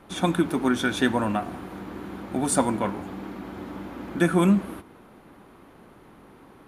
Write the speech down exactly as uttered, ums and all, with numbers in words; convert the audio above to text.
সংক্ষিপ্ত পরিসরে সেই বর্ণনা উপস্থাপন করব। দেখুন,